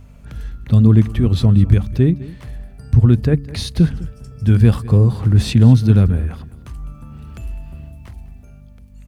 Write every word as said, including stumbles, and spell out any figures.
Dans nos lectures en liberté, pour le texte de Vercors, Le silence de la mer.